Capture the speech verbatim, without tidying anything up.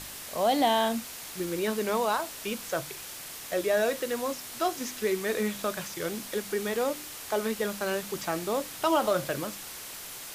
Hola. Bienvenidos de nuevo a Pizza Fix. El día de hoy tenemos dos disclaimers en esta ocasión. El primero, tal vez ya lo estarán escuchando, estamos las dos enfermas.